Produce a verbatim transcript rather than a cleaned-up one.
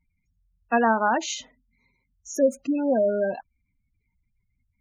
à l'arrache, sauf que euh,